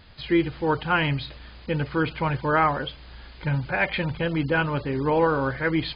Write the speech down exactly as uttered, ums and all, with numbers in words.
three to four times in the first twenty-four hours. Compaction can be done with a roller or heavy